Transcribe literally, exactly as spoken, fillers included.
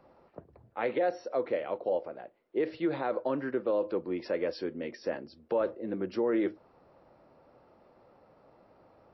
I guess, okay, I'll qualify that. If you have underdeveloped obliques, I guess it would make sense. But in the majority of